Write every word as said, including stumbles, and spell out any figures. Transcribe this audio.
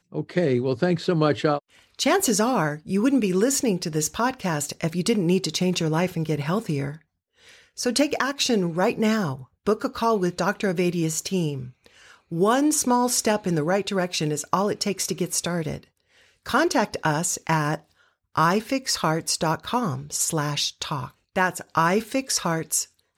Okay, well, thanks so much. I'll- Chances are you wouldn't be listening to this podcast if you didn't need to change your life and get healthier. So take action right now. Book a call with Doctor Ovadia's team. One small step in the right direction is all it takes to get started. Contact us at ifixhearts.com slash talk. That's ifixhearts.com